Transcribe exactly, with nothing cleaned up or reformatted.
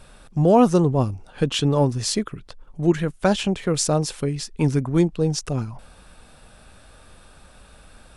More than one, had she known the secret, would have fashioned her son's face in the Gwynplaine style.